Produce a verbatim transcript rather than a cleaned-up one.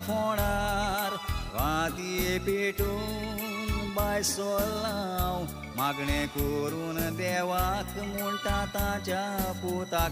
फोणार वातये पेटून बायसोलाव मागणे करून देवाक म्हणटा ताच्या पुताक